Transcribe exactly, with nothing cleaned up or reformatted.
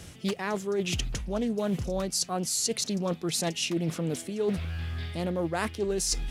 He averaged twenty-one points on sixty-one percent shooting from the field and a miraculous